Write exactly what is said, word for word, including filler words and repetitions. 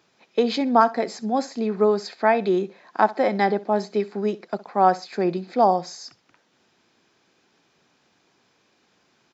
Asian markets mostly rose Friday after another positive week across trading floors.